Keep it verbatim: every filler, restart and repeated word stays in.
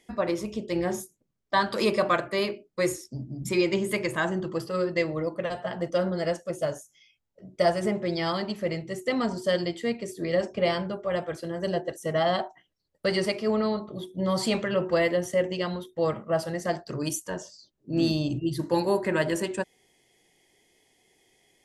me parece que tengas tanto y que aparte, pues, si bien dijiste que estabas en tu puesto de, de burócrata, de todas maneras, pues has, te has desempeñado en diferentes temas. O sea, el hecho de que estuvieras creando para personas de la tercera edad, pues yo sé que uno us- no siempre lo puede hacer, digamos, por razones altruistas, Mm. ni, ni supongo que lo hayas hecho